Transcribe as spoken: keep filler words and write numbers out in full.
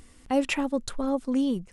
I have traveled twelve leagues.